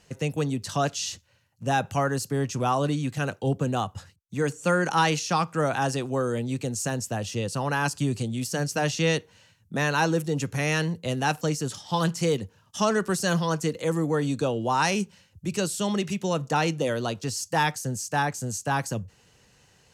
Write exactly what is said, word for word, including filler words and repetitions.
I think when you touch that part of spirituality, you kind of open up your third eye chakra, as it were, and you can sense that shit. So I want to ask you, can you sense that shit? Man, I lived in Japan, and that place is haunted, one hundred percent haunted everywhere you go. Why? Because so many people have died there, like just stacks and stacks and stacks of